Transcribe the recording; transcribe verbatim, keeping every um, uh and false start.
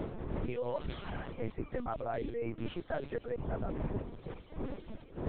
y o el sistema Braille y digital que prestan a